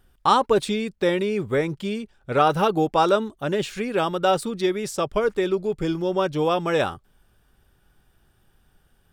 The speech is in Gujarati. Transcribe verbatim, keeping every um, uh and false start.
આ પછી, તેણી 'વેંકી', 'રાધા ગોપાલમ' અને 'શ્રી રામદાસુ' જેવી સફળ તેલુગુ ફિલ્મોમાં જોવા મળ્યાં.